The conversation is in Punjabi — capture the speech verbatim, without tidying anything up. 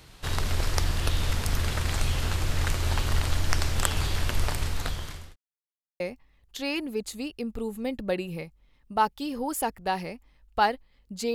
ਟ੍ਰੇਨ ਵਿੱਚ ਵੀ ਇੰਪਰੂਵਮੈਂਟ ਬੜੀ ਹੈ, ਬਾਕੀ ਹੋ ਸਕਦਾ ਹੈ ਪਰ ਜੇ